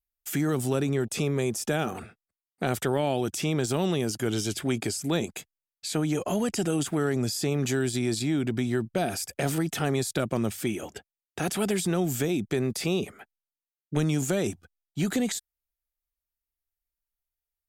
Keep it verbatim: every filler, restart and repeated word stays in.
Fear of letting your teammates down. After all, a team is only as good as its weakest link, so you owe it to those wearing the same jersey as you to be your best every time you step on the field. That's why there's no vape in team. When you vape, you can ex-